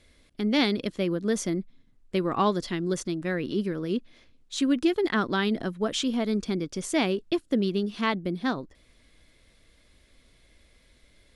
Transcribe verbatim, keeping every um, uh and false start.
And then, if they would listen, they were all the time listening very eagerly, she would give an outline of what she had intended to say if the meeting had been held.